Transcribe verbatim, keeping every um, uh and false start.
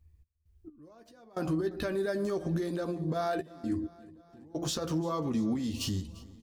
Lwaki abantu bettanira nnyo okugenda mu bbaala eyo olwokusatu lwa buli wiiki?